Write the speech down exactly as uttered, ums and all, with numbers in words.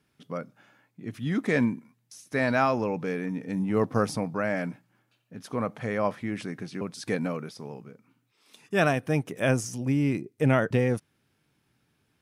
But if you can stand out a little bit in, in your personal brand, it's going to pay off hugely because you'll just get noticed a little bit. Yeah, and I think as Lee, in our day of